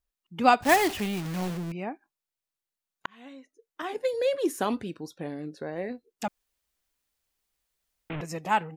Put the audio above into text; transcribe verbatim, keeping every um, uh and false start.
Do our parents really know who we are? I I think maybe some people's parents, right? Does your dad